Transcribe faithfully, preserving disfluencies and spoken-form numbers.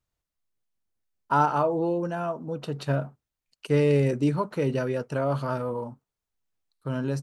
Ah, ah, hubo una muchacha que dijo que ella había trabajado con el